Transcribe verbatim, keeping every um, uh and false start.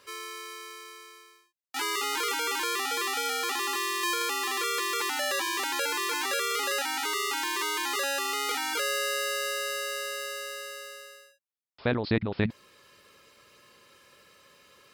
Federal signal thing.